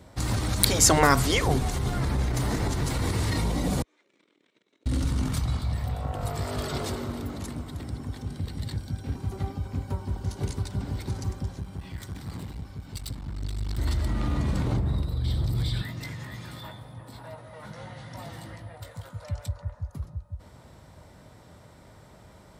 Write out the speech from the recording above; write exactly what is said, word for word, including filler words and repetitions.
Que isso, é um navio?